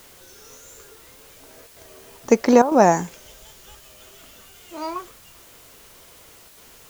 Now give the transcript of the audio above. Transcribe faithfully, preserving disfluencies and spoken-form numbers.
ты клевая